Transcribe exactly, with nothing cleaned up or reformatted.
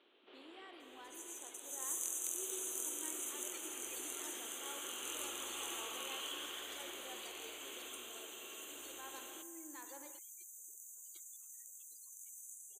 बे आरिमुआरि बेसादफोरा गिबि संनाय आरो थैनायनि आरजाथाव सरासनस्रा दावबायारि जायफोरा जाहाथे बेसेबा बांसिन नाजानाय